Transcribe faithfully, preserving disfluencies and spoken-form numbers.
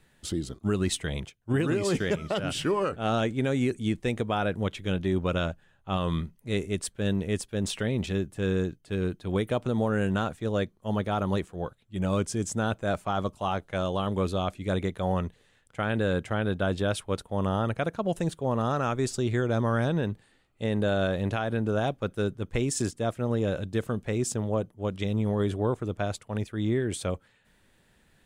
season. Really strange. Really, really? strange. I'm uh, sure. Uh, you know, you, you think about it and what you're going to do, but uh, um, it, it's been it's been strange to to to wake up in the morning and not feel like, oh my God, I'm late for work. You know, it's it's not that five o'clock uh, alarm goes off. You got to get going. Trying to trying to digest what's going on. I got a couple things going on, obviously here at M R N, and and uh, and tied into that. But the, the pace is definitely a, a different pace than what what Januaries were for the past twenty-three years. So